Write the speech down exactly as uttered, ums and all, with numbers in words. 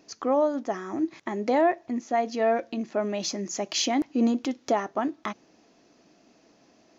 scroll down, and there inside your information section you need to tap on